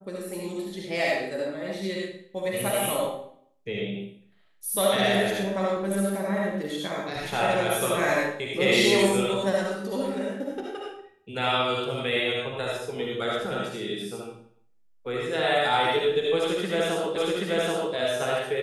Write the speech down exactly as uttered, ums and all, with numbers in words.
coisa assim, muito de regras, era mais de Sim, conversação. sim. Só que às vezes É. perguntava uma coisa e eu ficava, ai meu Deus, calma, deixa eu pegar meu Só, o celular. que que Não é tinha isso? o tradutor, né? Não, eu também acontece comigo bastante isso. Pois é, aí de- depois que eu tivesse, depois que eu tivesse essa,